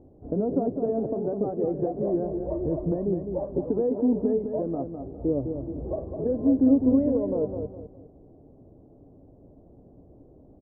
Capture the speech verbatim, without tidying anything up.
And also players from Denmark, yeah, exactly, yeah. There's many. It's a very cool place, Denmark. Sure. Does this look real or not?